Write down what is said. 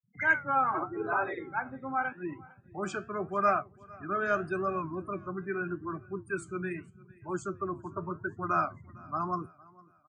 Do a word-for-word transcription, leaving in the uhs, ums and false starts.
భవిష్యత్తులో కూడా ఇరవై ఆరు జిల్లాలో నూతన కమిటీలన్నీ కూడా పూర్తి చేసుకుని భవిష్యత్తులో పుట్టపర్తి కూడా నామాలు